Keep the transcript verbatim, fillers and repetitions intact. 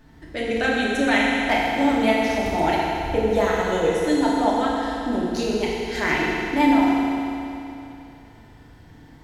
เป็นวิตามินใช่ไหมแต่รอบนี้ของหมอเนี่ยเป็นยาเลยซึ่งรับรองว่าหนูกินเนี่ยหายแน่นอน